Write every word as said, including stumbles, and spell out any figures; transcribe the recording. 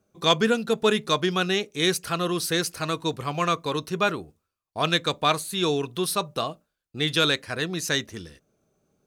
କବିରଙ୍କ ପରି କବିମାନେ ଏ ସ୍ଥାନରୁ ସେ ସ୍ଥାନକୁ ଭ୍ରମଣ କରୁଥିବାରୁ ଅନେକ ପାର୍ସୀ ଓ ଉର୍ଦ୍ଦୁ ଶବ୍ଦ ନିଜ ଲେଖାରେ ମିଶାଇଥିଲେ।